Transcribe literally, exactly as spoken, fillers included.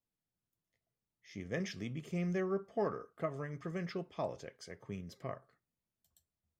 She eventually became their reporter covering provincial politics at Queen's Park.